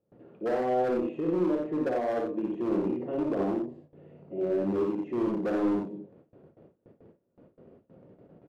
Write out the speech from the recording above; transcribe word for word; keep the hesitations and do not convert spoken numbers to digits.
Why you shouldn't let your dog be chewing these kind of gums, and maybe chewing gums